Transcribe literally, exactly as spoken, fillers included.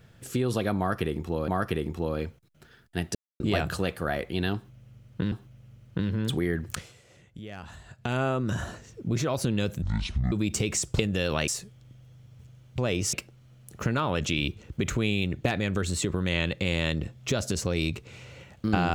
It feels like a marketing ploy, marketing ploy, and it doesn't yeah. like click right, you know? Mm-hmm. It's weird. Yeah. Um, we should also note that this movie takes in the like place chronology between Batman versus Superman and Justice League. Mm. Uh,